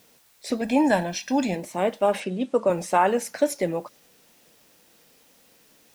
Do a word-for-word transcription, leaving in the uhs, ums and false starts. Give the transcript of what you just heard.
Zu Beginn seiner Studienzeit war Felipe González Christdemokrat.